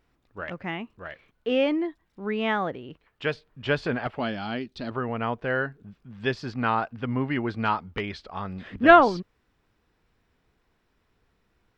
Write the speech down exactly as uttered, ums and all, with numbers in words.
Right. Okay? Right. In reality... Just just an F Y I to everyone out there, this is not... The movie was not based on this. No.